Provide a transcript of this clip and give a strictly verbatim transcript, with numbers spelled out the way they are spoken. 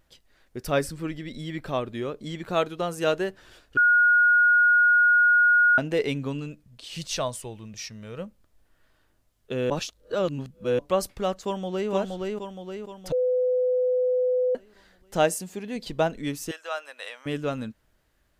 Ve Tyson Fury gibi iyi bir kardiyo. İyi bir kardiyodan ziyade ben de Ngannou'nun hiç şansı olduğunu düşünmüyorum. Ee, başta biraz platform olayı var. Olayı, form olayı, form olayı. Tyson Fury diyor ki ben U F C eldivenlerini, M M A eldivenlerini